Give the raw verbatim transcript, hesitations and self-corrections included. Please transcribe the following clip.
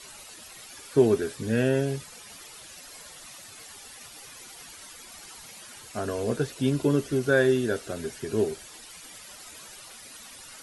そうですね。あの、私、銀行の駐在だったんですけど、